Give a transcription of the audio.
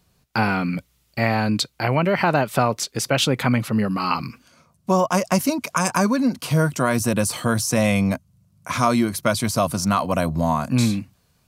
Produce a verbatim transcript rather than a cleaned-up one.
Um, and I wonder how that felt, especially coming from your mom. Well, I, I think I, I wouldn't characterize it as her saying, how you express yourself is not what I want. Mm.